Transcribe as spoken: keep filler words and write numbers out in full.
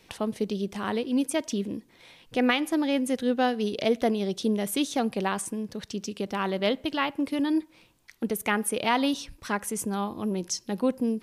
Plattform für digitale Initiativen. Gemeinsam reden sie darüber, wie Eltern ihre Kinder sicher und gelassen durch die digitale Welt begleiten können und das Ganze ehrlich, praxisnah und mit einer guten